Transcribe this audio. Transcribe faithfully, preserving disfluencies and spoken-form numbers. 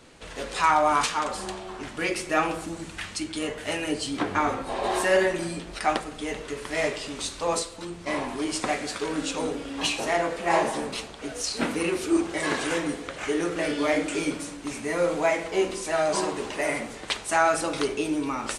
the powerhouse. It breaks down food to get energy out. Suddenly, can't forget the vacuum. Stores food and waste like a storage hole. Cytoplasm, it's very fruit and jelly. They look like white eggs. It's the white egg cells of the plant, cells of the animals.